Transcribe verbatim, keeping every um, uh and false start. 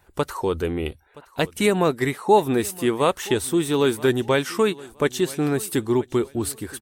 подходами. А тема греховности вообще сузилась до небольшой по численности группы узких